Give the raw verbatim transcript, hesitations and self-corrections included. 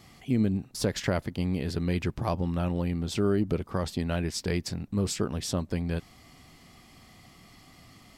Human sex trafficking is a major problem not only in Missouri but across the United States, and most certainly something that